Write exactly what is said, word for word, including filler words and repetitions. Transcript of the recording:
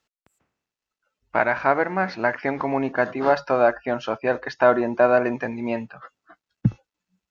Para Habermas, la acción comunicativa es toda acción social que está orientada al entendimiento.